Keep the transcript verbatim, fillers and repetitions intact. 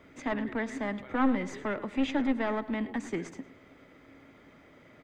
seven percent promise for official development assistance.